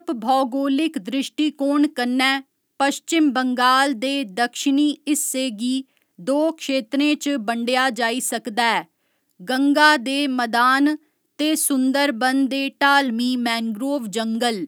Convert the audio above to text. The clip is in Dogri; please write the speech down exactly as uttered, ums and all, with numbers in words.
भौगोलिक द्रिश्टीकोण कन्नै पश्चिम बंगाल दे दक्षिणी हिस्से गी दो क्षेत्रें च बंडेआ जाई सकदा हैः गंगा दे मदान ते सुंदरबन दे ढालमी मैंग्रोव जंगल।